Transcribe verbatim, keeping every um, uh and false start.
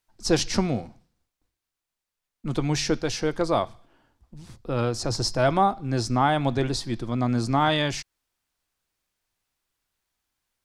Це ж чому? Ну, тому що те, що я казав, ця система не знає моделі світу. Вона не знає,